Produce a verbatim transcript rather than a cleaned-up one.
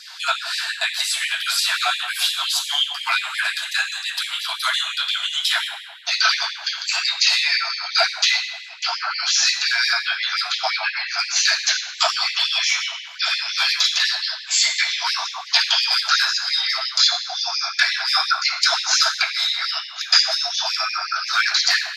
qui suit le dossier rail de financement pour la Nouvelle-Aquitaine et deux métropolines de Dominica. Et comme on était impacté pendant ces périodes deux mille vingt-trois deux mille vingt-sept par les deux régions de Nouvelle-Aquitaine, six paiements, quatre-vingt-treize millions pour paiement et trente-cinq millions pour Nouvelle-Aquitaine.